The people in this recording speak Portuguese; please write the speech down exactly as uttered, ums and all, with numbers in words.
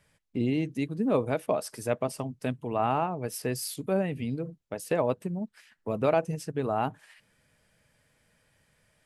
E digo de novo, reforço, se quiser passar um tempo lá, vai ser super bem-vindo, vai ser ótimo. Vou adorar te receber lá.